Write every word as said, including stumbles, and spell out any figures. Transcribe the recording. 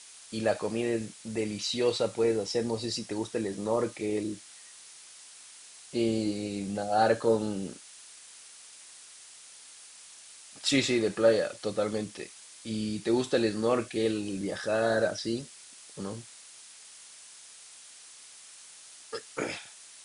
y la comida es deliciosa, puedes hacer, no sé si te gusta el snorkel, y nadar con... Sí, sí, de playa, totalmente. ¿Y te gusta el snorkel, viajar así, o no?